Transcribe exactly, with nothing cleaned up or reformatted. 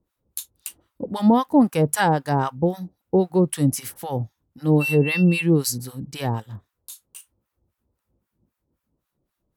Okpomọkụ nke taa ga-abụ ogo twenty-four na ohere mmiri ozuzo dị ala.